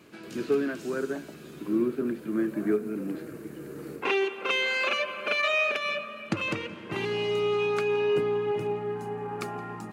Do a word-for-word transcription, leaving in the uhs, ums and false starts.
Yo soy una cuerda, Gurú es un instrumento y Dios es el músico.